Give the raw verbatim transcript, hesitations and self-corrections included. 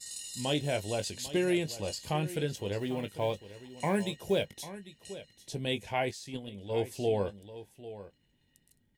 might have less experience, less confidence, whatever you want to call it, aren't equipped to make high ceiling, low floor